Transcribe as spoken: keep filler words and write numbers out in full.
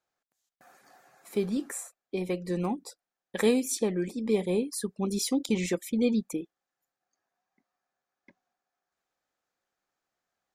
Félix, évêque de Nantes, réussit à le libérer sous condition qu'il jure fidélité.